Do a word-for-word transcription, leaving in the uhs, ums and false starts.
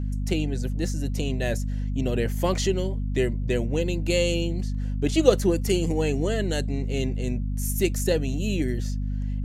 team is a, this is a team that's, you know, they're functional, they're they're winning games. But you go to a team who ain't won nothing in in six seven years,